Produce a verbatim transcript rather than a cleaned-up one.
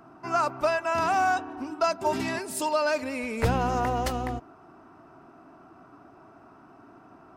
La pena da comienzo la alegría.